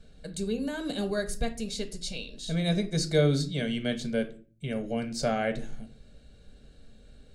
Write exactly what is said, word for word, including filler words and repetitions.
doing them, and we're expecting shit to change. I mean, I think this goes, you know, you mentioned that, you know, one side